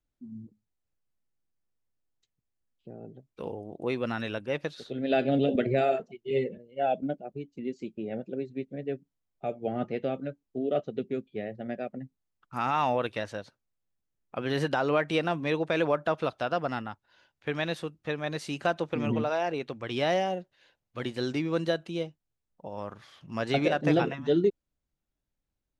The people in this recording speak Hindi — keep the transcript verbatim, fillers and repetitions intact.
हम्म, चलो। तो वही बनाने लग गए फिर। तो कुल मिला के मतलब बढ़िया चीजें, या आपने काफी चीजें सीखी है मतलब इस बीच में, जब आप वहां थे तो आपने पूरा सदुपयोग किया है समय का आपने। हाँ और क्या सर। अब जैसे दाल बाटी है ना, मेरे को पहले बहुत टफ लगता था बनाना। फिर मैंने सु फिर मैंने सीखा तो फिर मेरे को हम्म। लगा यार ये तो बढ़िया है यार। बड़ी जल्दी भी बन जाती है और मजे भी अच्छा आते हैं मतलब खाने में। जल्दी